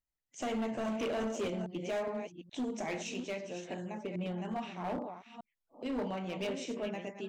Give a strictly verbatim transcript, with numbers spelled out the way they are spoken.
在那个第二间比较住宅区这样子，可能那边没有那么好，因为我们也没有去过那个地